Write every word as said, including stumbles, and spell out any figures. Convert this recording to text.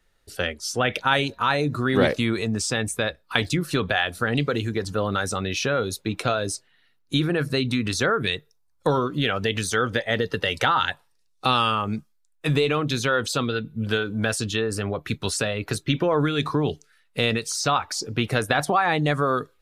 things. Like I, I agree right. with you in the sense that I do feel bad for anybody who gets villainized on these shows, because even if they do deserve it, or, you know, they deserve the edit that they got, um, they don't deserve some of the, the messages and what people say, because people are really cruel, and it sucks, because that's why I never